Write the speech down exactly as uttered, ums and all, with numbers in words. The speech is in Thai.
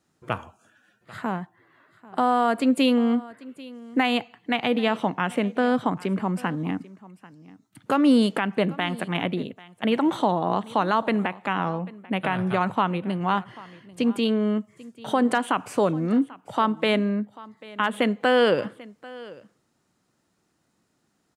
เปล่าค่ะเออจริงๆในในไอเดียของ Art Center ของจิมทอมสันเนี่ยก็มีการเปลี่ยนแปลงจากในอดีตอันนี้ต้องขอขอเล่าเป็นแบ็คกราวด์ในการย้อนความนิดนึงว่าจริงๆคนจะสับสนความเป็น Art Center